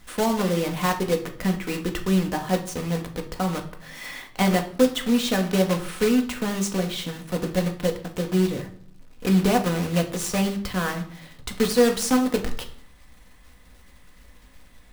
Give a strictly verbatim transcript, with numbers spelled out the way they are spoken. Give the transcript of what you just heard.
formerly inhabited the country between the Hudson and the Potomac, and of which we shall give a free translation for the benefit of the reader, endeavoring at the same time to preserve some of the